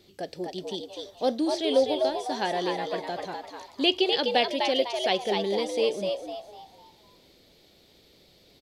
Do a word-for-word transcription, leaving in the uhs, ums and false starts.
दिक्कत होती थी और दूसरे लोगों का सहारा लेना पड़ता था। लेकिन अब बैटरी चालित साइकिल मिलने से उन